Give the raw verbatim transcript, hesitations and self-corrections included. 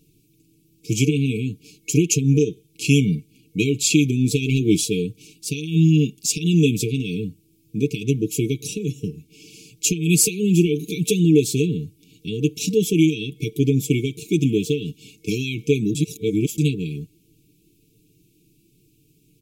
부지런해요. 주로 전복, 김, 멸치 농사를 하고 있어요. 사는, 사는 냄새가 나요. 근데 다들 목소리가 커요. 처음에는 싸우는 줄 알고 깜짝 놀랐어요. 아무도 파도 소리와 백고동 소리가 크게 들려서 대화할 때 목이 가까이로 쓰나 봐요.